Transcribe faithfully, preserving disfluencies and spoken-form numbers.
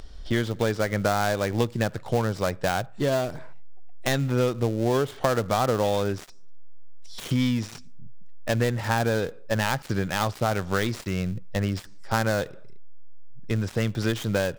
here's a place I can die, like looking at the corners like that. Yeah. And the the worst part about it all is he's and then had a an accident outside of racing, and he's kind of in the same position that